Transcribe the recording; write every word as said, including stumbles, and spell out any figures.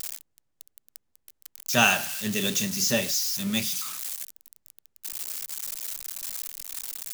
Claro, el del ochenta y seis, en México.